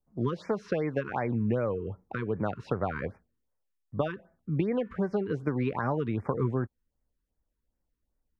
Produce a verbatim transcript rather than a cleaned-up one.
let's just say that I know I would not survive. But being in prison is the reality for over